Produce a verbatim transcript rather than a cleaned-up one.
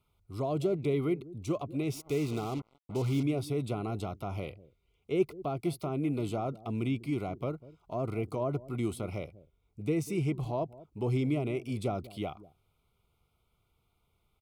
Roger David جو اپنے stage نام بوہیمیا سے جانا جاتا ہے ایک پاکستانی نژاد امریکی ریپر اور ریکارڈ پروڈیوسر ہے دیسی ہپ ہاپ بوہیمیا نے ایجاد کیا.